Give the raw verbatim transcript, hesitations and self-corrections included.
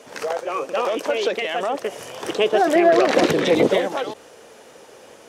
Don't, don't, don't touch the camera. You can't touch the camera.